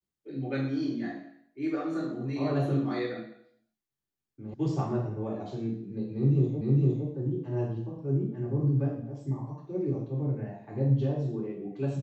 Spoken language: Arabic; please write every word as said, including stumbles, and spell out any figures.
المغنيين يعني، إيه بقى مثلًا أغنية اه مثلًا لكن معيّنة؟ بص عامة هو عشان ن- ننهي الح- ننهي الحتة دي، أنا الفترة دي أنا برضو ب- بسمع أكتر يعتبر حاجات جاز و- وكلاسيك